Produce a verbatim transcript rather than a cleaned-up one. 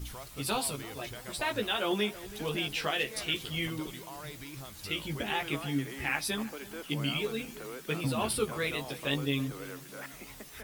He's also, like, Verstappen, not only will he try to take you take you back if you pass him immediately, but he's also great at defending